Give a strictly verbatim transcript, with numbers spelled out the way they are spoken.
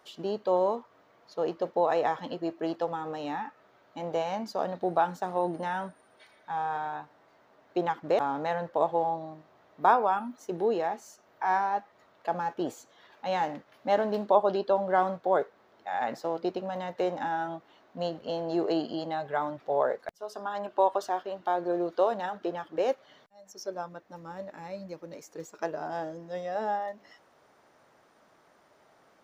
dito. So, ito po ay aking ipiprito mamaya. And then, so ano po ba ang sahog ng uh, pinakbet? Uh, meron po akong bawang, sibuyas, at kamatis. Ayan, meron din po ako ditong ground pork. Ayan, so, titingnan natin ang made in U A E na ground pork. So, samahan niyo po ako sa aking pagluluto ng pinakbet. And so, salamat naman ay hindi ako na-stress sa kalaan. Ayan.